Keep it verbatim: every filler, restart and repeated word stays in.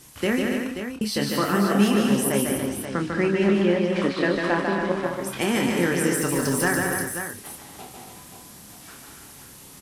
Variation for unbeatable savings, from premium gifts to show-stopping offers and irresistible desserts.